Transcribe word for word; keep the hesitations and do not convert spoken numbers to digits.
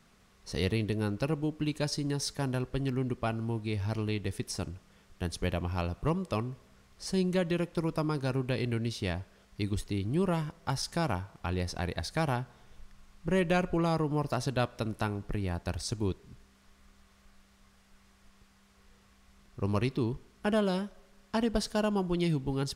Seiring dengan terpublikasinya skandal penyelundupan moge Harley Davidson dan sepeda mahal Brompton, sehingga Direktur Utama Garuda Indonesia, I Gusti Ngurah Askara alias Ari Askara, beredar pula rumor tak sedap tentang pria tersebut. Rumor itu adalah Ari Askara mempunyai hubungan